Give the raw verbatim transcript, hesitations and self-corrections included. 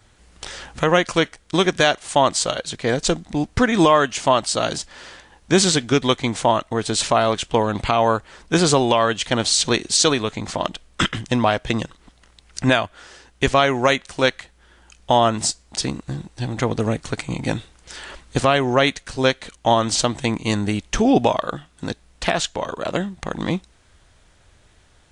If I right-click, look at that font size. Okay, that's a pretty large font size. This is a good-looking font where it says File Explorer and Power. This is a large, kind of silly, silly-looking font, in my opinion. Now, if I right-click on, see, I'm having trouble with the right-clicking again. If I right-click on something in the toolbar, in the taskbar rather, pardon me,